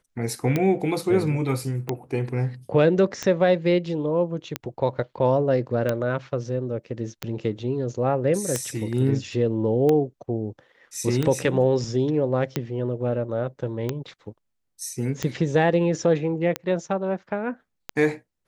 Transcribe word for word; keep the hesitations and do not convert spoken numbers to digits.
Mas como, como as coisas Uhum. mudam assim em pouco tempo, né? Quando que você vai ver de novo, tipo, Coca-Cola e Guaraná fazendo aqueles brinquedinhos lá? Lembra? Tipo, aqueles Sim, gelouco, os sim, sim, Pokémonzinho lá que vinha no Guaraná também, tipo. sim. Se fizerem isso hoje em dia, a criançada vai ficar. É.